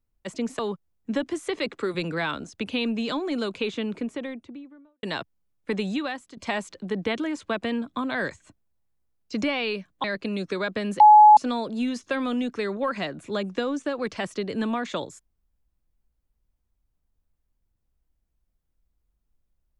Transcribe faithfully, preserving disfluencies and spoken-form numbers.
testing, so the Pacific Proving Grounds became the only location considered to be remote enough for the U S to test the deadliest weapon on Earth. Today, American nuclear weapons arsenal use thermonuclear warheads like those that were tested in the Marshalls.